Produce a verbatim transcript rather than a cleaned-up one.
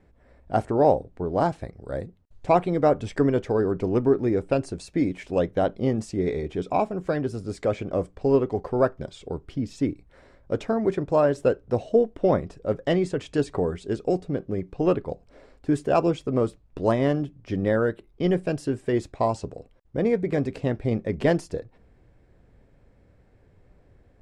After all, we're laughing, right? Talking about discriminatory or deliberately offensive speech, like that in C A H, is often framed as a discussion of political correctness, or P C, a term which implies that the whole point of any such discourse is ultimately political, to establish the most bland, generic, inoffensive face possible. Many have begun to campaign against it.